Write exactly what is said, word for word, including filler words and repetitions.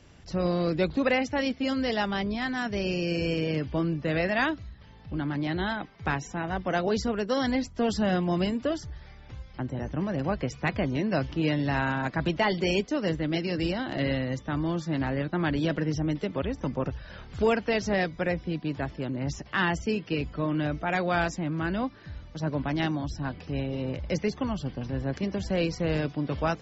ocho de octubre, esta edición de la mañana de Pontevedra, una mañana pasada por agua y sobre todo en estos eh, momentos ante la tromba de agua que está cayendo aquí en la capital. De hecho, desde mediodía eh, estamos en alerta amarilla precisamente por esto, por fuertes eh, precipitaciones. Así que con eh, paraguas en mano os acompañamos a que estéis con nosotros desde el ciento seis punto cuatro.